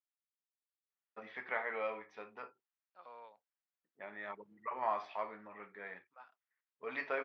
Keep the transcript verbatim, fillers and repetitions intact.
دي فكرة حلوة أوي تصدّق؟ آه. يعني هابقى أجرّبها مع أصحابي المرّة الجاية. مع قُل لي طيب